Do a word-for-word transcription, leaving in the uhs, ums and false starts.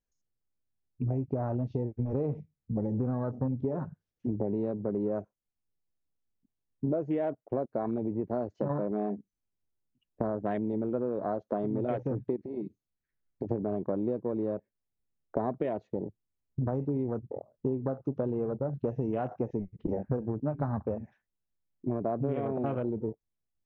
भाई क्या हाल है शेर मेरे। बड़े दिनों बाद फोन किया। बढ़िया बढ़िया। बस यार थोड़ा काम में बिजी था, इस चक्कर और में टाइम नहीं मिल रहा था। तो आज टाइम मिला, आज कैसे। छुट्टी थी तो फिर मैंने कर लिया कॉल यार। कहाँ पे आजकल? भाई तू ये बता, एक बात तू पहले ये बता कैसे याद कैसे किया, फिर पूछना कहाँ पे है। मैं बता दे ये रहा बता हूँ। पहले तू।